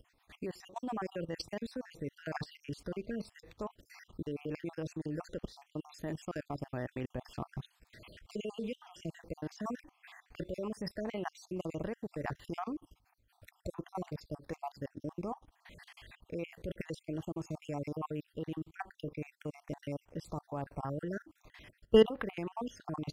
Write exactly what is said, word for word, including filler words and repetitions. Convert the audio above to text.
Y el segundo mayor descenso desde toda la serie histórica, excepto del año dos mil dos, que presentó un descenso de más de nueve mil personas. Creo yo, no sé qué piensan, que podemos estar en la senda de recuperación con todas las fronteras del mundo, eh, porque desconocemos a día de hoy el impacto que puede tener esta cuarta ola, pero creemos, aún